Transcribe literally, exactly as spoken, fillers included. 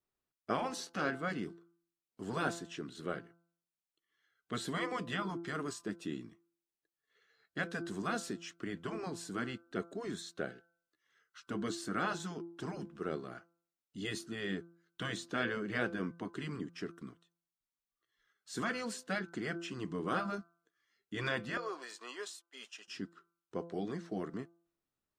А он сталь варил, Власычем звали. По своему делу первостатейный. Этот Власыч придумал сварить такую сталь, чтобы сразу труд брала, если той сталью рядом по кремню черкнуть. Сварил сталь крепче не бывало и наделал из нее спичечек по полной форме.